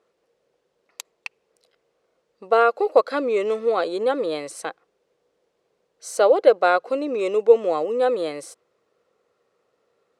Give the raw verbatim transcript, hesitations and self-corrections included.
Baako kɔka mmienu ho a yɛnya mmiɛnsa. Sɛ wode baako ne mmienu bɔ mu a wonya mmiɛnsa.